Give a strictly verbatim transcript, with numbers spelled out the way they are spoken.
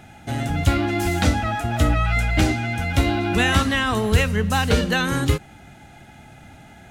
Well, now everybody done